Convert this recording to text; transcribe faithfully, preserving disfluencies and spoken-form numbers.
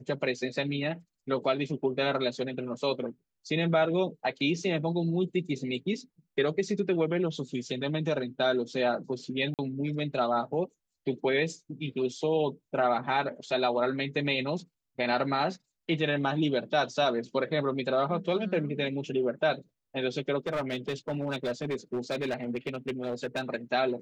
mucha presencia mía, lo cual dificulta la relación entre nosotros. Sin embargo, aquí si me pongo muy tiquismiquis, creo que si tú te vuelves lo suficientemente rentable, o sea, consiguiendo un muy buen trabajo, tú puedes incluso trabajar, o sea, laboralmente menos, ganar más y tener más libertad, ¿sabes? Por ejemplo, mi trabajo actual me permite tener mucha libertad. Entonces creo que realmente es como una clase de excusa de la gente que no termina de ser tan rentable.